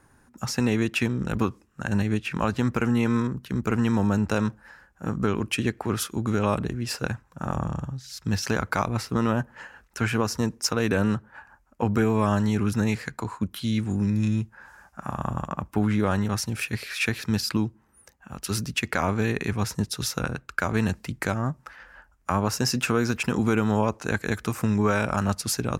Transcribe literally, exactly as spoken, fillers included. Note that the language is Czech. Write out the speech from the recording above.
asi největším, nebo ne největším, ale tím prvním, tím prvním momentem byl určitě kurz u Gwilla Daviese, Mysli a káva se jmenuje, což je vlastně celý den objevování různých jako chutí, vůní a, a používání vlastně všech, všech smyslů, co se týče kávy i vlastně co se kávy netýká. A vlastně si člověk začne uvědomovat, jak, jak to funguje a na co si dá